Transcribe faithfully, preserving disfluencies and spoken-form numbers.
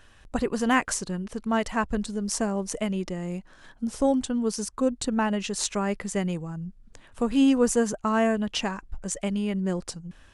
But it was an accident that might happen to themselves any day, and Thornton was as good to manage a strike as anyone, for he was as iron a chap as any in Milton.